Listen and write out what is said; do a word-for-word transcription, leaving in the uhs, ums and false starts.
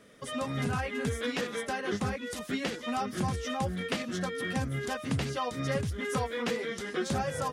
Noch den eigenen Stil, ist deiner Schweigen zu viel und haben's fast schon aufgegeben. Statt zu kämpfen, treff ich dich auf James Beats auf Kollegen. Ich scheiß auf